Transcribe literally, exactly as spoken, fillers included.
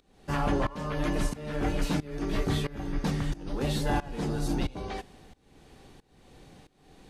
How long I could stare at your picture and wish that it was me.